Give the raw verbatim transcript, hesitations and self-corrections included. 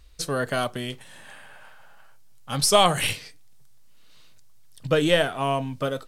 for a copy, I'm sorry. But yeah, um, but